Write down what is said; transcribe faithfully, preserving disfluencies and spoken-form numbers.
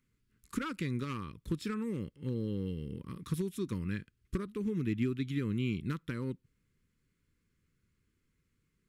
クラーケンがこちらの仮想通貨をね、プラットフォームで利用できるようになったよ